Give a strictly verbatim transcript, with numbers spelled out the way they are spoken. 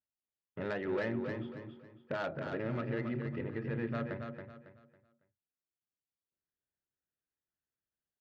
En la Juventus. O sea, ha tenido demasiado equipo y tiene que ser Zlatan.